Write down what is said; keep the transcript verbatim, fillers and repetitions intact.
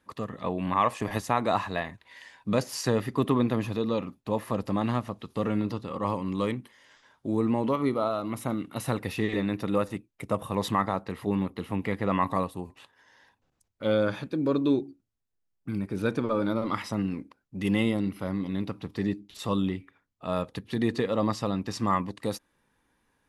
اكتر، او ما اعرفش، بحسها حاجه احلى يعني. بس في كتب انت مش هتقدر توفر ثمنها، فبتضطر ان انت تقراها اونلاين. والموضوع بيبقى مثلا اسهل كشيء، لان انت دلوقتي الكتاب خلاص معاك على التليفون، والتليفون كده كده معاك على طول. أه حته برضو انك ازاي تبقى بني ادم احسن دينيا، فاهم؟ ان انت بتبتدي تصلي، أه بتبتدي تقرا مثلا، تسمع بودكاست